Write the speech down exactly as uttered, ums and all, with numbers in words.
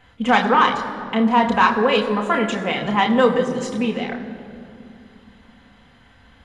He tried the ride, and had to back away from a furniture van that had no business to be there.